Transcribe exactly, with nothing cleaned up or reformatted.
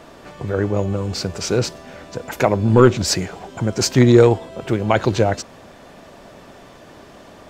a very well-known synthesist. Said, I've got an emergency. I'm at the studio doing a Michael Jackson.